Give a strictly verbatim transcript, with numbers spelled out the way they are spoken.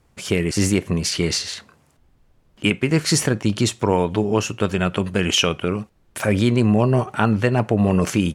χέρι στις διεθνείς σχέσεις. Η επίτευξη στρατηγικής πρόοδου όσο το δυνατόν περισσότερο θα γίνει μόνο αν δεν απομονωθεί η